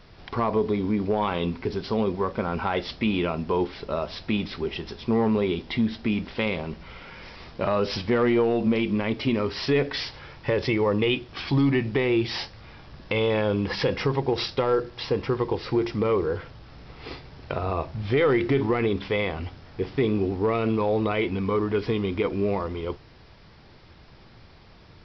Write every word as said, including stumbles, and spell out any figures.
probably rewind because it's only working on high speed on both uh, speed switches. It's normally a two-speed fan. Uh, this is very old, made in nineteen oh six, has the ornate fluted base and centrifugal start, centrifugal switch motor. Uh, very good running fan. The thing will run all night and the motor doesn't even get warm. You know.